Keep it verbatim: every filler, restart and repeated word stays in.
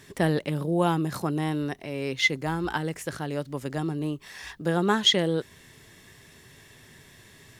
על אירוע מכונן שגם אלכס צריכה להיות בו וגם אני, ברמה של